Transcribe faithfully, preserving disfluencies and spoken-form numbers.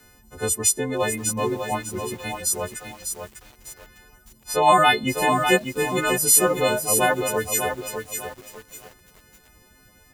Because we're stimulating the motor point, so alright, you can, you can, this is sort of a, a laboratory.